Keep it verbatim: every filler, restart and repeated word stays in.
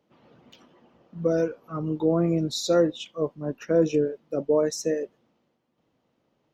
"But I'm going in search of my treasure," the boy said.